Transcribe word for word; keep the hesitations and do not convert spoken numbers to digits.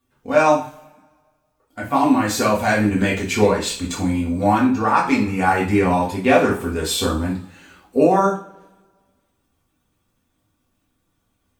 Well, I found myself having to make a choice between, one, dropping the idea altogether for this sermon, or